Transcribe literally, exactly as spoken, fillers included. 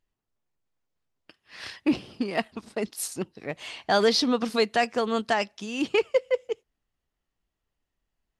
Yeah, foi de surra. Ela deixa-me aproveitar que ele não está aqui.